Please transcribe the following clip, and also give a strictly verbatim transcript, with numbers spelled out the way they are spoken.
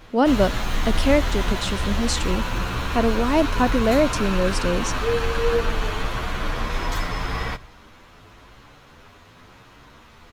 One book, A Character Picture from History, had a wide popularity in those days.